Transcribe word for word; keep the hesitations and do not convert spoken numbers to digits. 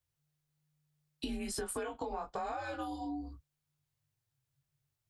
Y se fueron como a paro.